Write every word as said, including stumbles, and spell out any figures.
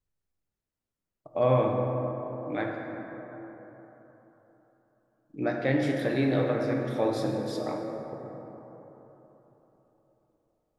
اه. ما ما كانش تخليني اقدر اذاكر خالص الصراحه.